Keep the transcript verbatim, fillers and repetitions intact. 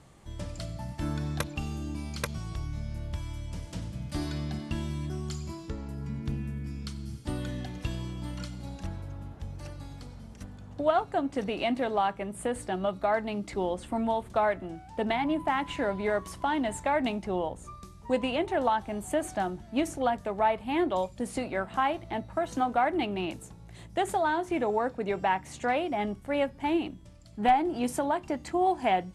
Welcome to the Interlaken system of gardening tools from Wolf Garden, the manufacturer of Europe's finest gardening tools. With the Interlaken system, you select the right handle to suit your height and personal gardening needs. This allows you to work with your back straight and free of pain. Then you select a tool head